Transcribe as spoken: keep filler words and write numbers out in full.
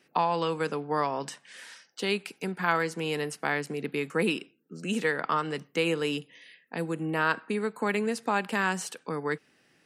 all over the world. Jake empowers me and inspires me to be a great leader on the daily. I would not be recording this podcast or working